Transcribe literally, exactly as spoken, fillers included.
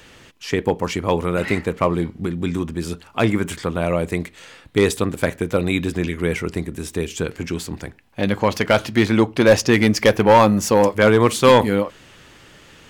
shape up or shape out, and I think they probably will, will do the business. I'll give it to Clonlara, I think, based on the fact that their need is nearly greater, I think, at this stage to produce something. And of course they got to be able to look the last day against get the ball, so very much so. You know,